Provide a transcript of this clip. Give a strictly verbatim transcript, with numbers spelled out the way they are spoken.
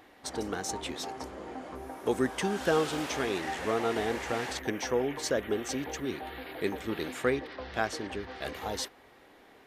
Boston, Massachusetts. Over two thousand trains run on Amtrak's controlled segments each week, including freight, passenger, and high-speed.